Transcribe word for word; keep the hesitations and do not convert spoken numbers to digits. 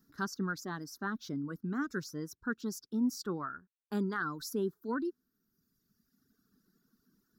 Customer satisfaction with mattresses purchased in-store. And now save forty